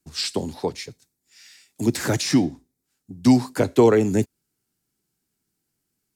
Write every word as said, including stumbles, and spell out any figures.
что он хочет. Он говорит, хочу дух, который на